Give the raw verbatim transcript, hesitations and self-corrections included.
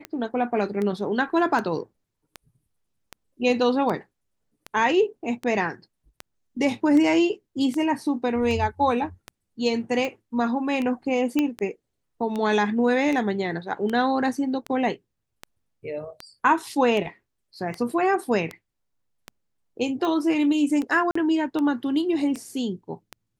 esto, una cola para lo otro, no, son una cola para todo. Y entonces, bueno, ahí esperando. Después de ahí hice la super mega cola y entré más o menos, qué decirte, como a las nueve de la mañana, o sea, una hora haciendo cola ahí. Dios. Afuera, o sea, eso fue afuera. Entonces me dicen, ah, bueno, mira, toma, tu niño es el cinco.